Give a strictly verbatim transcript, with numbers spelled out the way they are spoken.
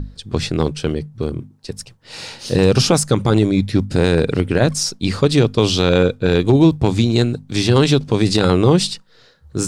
bo się nauczyłem, jak byłem dzieckiem. Ruszyła z kampanią YouTube Regrets i chodzi o to, że Google powinien wziąć odpowiedzialność